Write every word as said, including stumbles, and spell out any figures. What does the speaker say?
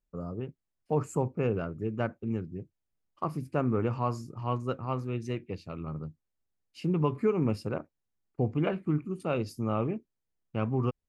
abi. Hoş sohbet ederdi, dertlenirdi. Hafiften böyle haz, haz, haz ve zevk yaşarlardı. Şimdi bakıyorum mesela popüler kültür sayesinde abi ya bu